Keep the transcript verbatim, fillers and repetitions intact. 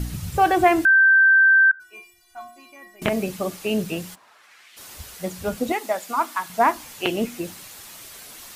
So the same is completed within the fifteen days. This procedure does not attract any fees.